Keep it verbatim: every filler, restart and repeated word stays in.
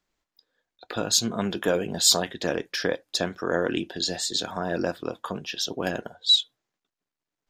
A person undergoing a psychedelic trip temporarily possesses a higher level of conscious awareness.